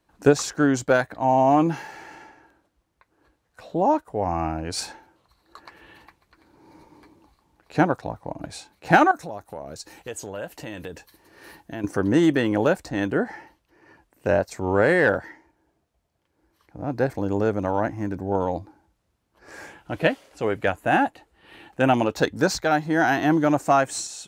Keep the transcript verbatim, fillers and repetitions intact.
This screws back on clockwise. Counterclockwise. Counterclockwise. It's left-handed. And for me being a left-hander, that's rare. I definitely live in a right-handed world. Okay, so we've got that. Then I'm going to take this guy here. I am going to five,